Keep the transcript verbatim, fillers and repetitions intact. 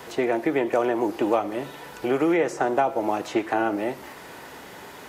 အခြေခံပြုပြင်ပြောင်းလဲမှုတူရမယ်လူတို့ရဲ့စံတပေါ်မှာအခြေခံရမယ်